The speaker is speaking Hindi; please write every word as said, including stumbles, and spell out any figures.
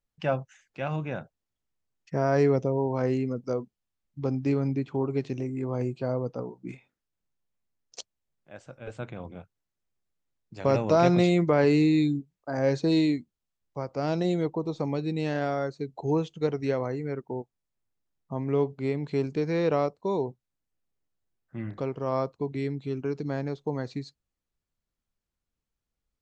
क्या क्या हो गया? क्या ही बताओ भाई, मतलब बंदी बंदी छोड़ के चलेगी भाई, क्या बताओ अभी। ऐसा ऐसा क्या हो गया? झगड़ा हुआ पता क्या कुछ? नहीं भाई, ऐसे ही। पता नहीं, मेरे को तो समझ ही नहीं आया, ऐसे घोस्ट कर दिया भाई मेरे को। हम लोग गेम खेलते थे रात को। हम्म। कल रात को गेम खेल रहे थे, मैंने उसको मैसेज